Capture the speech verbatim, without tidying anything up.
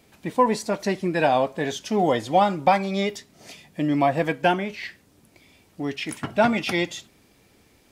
Before we start taking that out, there is two ways. One, banging it, and you might have a damage, which if you damage it,